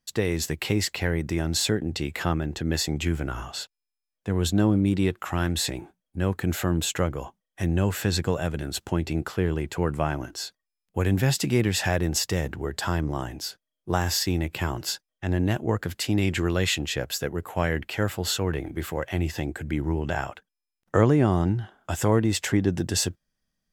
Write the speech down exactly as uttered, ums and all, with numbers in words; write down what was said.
days, the case carried the uncertainty common to missing juveniles. There was no immediate crime scene, no confirmed struggle, and no physical evidence pointing clearly toward violence. What investigators had instead were timelines, last-seen accounts, and a network of teenage relationships that required careful sorting before anything could be ruled out. Early on, authorities treated the disappearance